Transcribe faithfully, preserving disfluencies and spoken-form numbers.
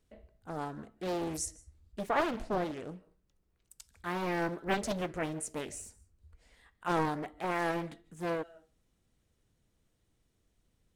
um, is if I employ you, I am renting your brain space. Um, and the